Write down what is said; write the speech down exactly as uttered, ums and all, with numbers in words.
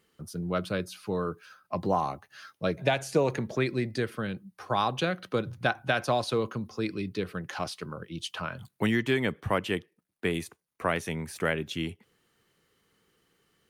and websites for a blog. Like that's still a completely different project, but that that's also a completely different customer each time. When you're doing a project-based pricing strategy,